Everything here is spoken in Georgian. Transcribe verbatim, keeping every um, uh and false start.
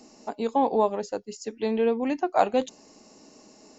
იყო უაღრესად დისციპლინირებული და კარგად ჭამდა.